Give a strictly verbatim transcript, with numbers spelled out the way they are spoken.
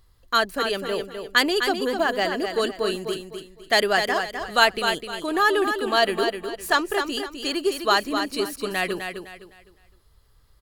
ఆధ్వర్యంలో అనేక భూభాగాలను కోల్పోయింది. తరువాత వాటిని కునాలుడి కుమారుడు సంప్రతి తిరిగి స్వాధీనం చేసుకున్నాడు.